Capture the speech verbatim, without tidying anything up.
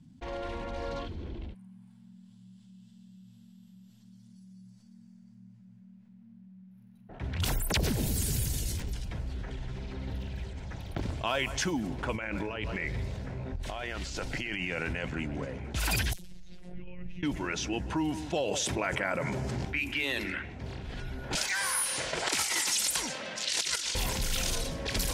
I too command lightning. I am superior in every way. Your hubris will prove false, Black Adam. Begin.